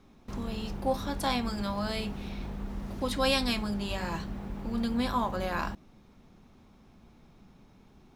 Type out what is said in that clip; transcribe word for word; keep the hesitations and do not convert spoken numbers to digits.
เฮ้ยกูเข้าใจมึงนะเว้ยกูช่วยยังไงมึงดีอะกูนึกไม่ออกเลยอะ